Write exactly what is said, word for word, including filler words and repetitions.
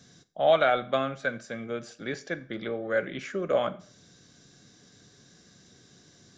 All albums and singles listed below were issued on